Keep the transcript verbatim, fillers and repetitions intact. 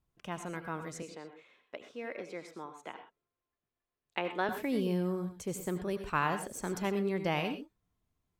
Cass on our conversation, but here is your small step. I'd love for you to simply pause sometime in your day